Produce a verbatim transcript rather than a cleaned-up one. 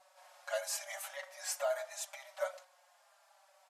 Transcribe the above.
care să reflecte starea de spirit